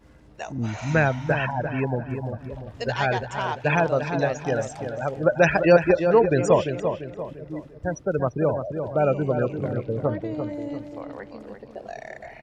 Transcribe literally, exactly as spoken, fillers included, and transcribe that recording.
No. Man, det här är demon. Det här det här var det läskigaste. Det här jag Robin sa. Testade material. Bara du var med och